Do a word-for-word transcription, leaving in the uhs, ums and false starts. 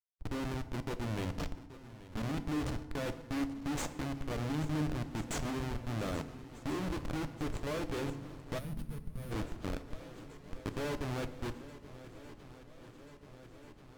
Impediment. Die Lieblosigkeit geht bis in Familien und Beziehungen hinein. Die ungetrübte Freude weicht der Traurigkeit. Geborgenheit wird